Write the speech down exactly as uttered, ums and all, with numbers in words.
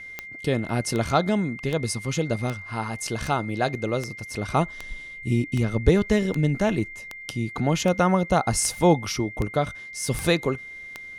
כן, ההצלחה גם, תראה, בסופו של דבר, ההצלחה, המילה הגדולה הזאת, הצלחה, היא, היא הרבה יותר מנטלית. כי כמו שאתה אמרת, הספוג שהוא כל כך סופג, כל...